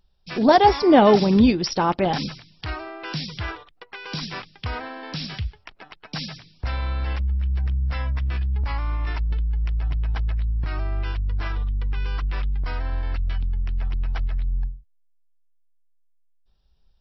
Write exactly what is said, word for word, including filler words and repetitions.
Let us know when you stop in.